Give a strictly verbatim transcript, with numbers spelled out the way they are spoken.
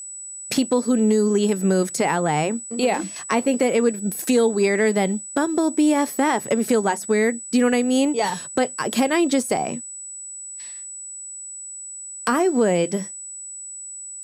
people who newly have moved to L A. Yeah. I think that it would feel weirder than Bumble B F F. I mean, feel less weird. Do you know what I mean? Yeah. But can I just say, I would